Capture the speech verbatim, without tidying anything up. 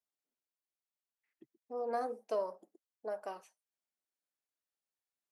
もうなんと、なんか